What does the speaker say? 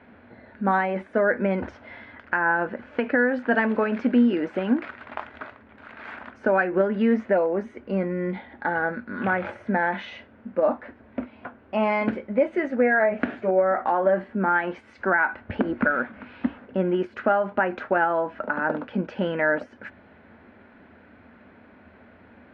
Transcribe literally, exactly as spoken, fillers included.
my assortment of thickers that I'm going to be using. So I will use those in um, my Smash book. And this is where I store all of my scrap paper in these twelve by twelve um, containers.